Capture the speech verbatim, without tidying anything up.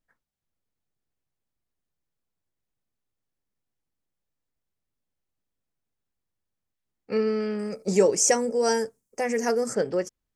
嗯，有相关，但是它跟很多